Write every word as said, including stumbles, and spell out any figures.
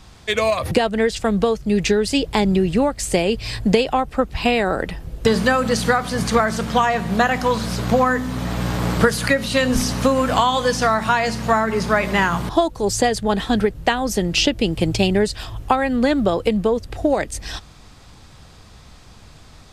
Off. Governors from both New Jersey and New York say they are prepared. There's no disruptions to our supply of medical support, prescriptions, food. All this are our highest priorities right now. Hochul says one hundred thousand shipping containers are in limbo in both ports.